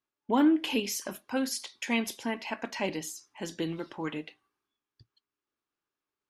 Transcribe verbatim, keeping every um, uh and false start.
One case of post-transplant hepatitis has been reported.